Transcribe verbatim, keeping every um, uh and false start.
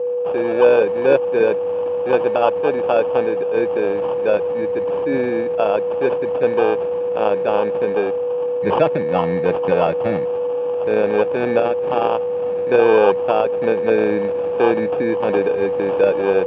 to uh, left uh, there's about thirty-five hundred acres that you could see uh, drifted timber uh, down to the, the second line that uh, I think. And within that half, there are approximately thirty-two hundred acres that uh,